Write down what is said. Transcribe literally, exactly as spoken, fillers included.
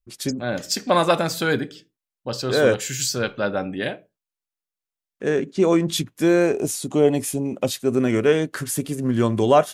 Evet, çıkmadan zaten söyledik. Başarısız evet. olarak şu şu sebeplerden diye. Ee, ki oyun çıktı. Square Enix'in açıkladığına göre kırk sekiz milyon dolar